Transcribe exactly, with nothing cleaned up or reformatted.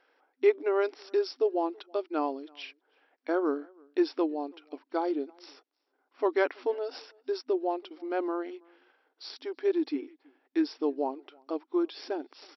Ignorance is the want of knowledge. Error is the want of guidance. Forgetfulness is the want of memory. Stupidity is the want of good sense.